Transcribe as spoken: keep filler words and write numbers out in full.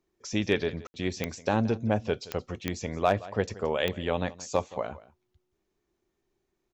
succeeded in producing standard methods for producing life-critical avionics software.